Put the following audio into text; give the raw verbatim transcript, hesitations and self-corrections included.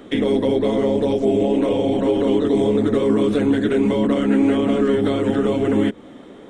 Go go go go go go no no no go on the roads and make it in modern and no no go go when we